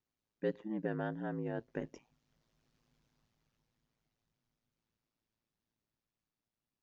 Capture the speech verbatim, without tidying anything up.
بتونی به من هم یاد بدی.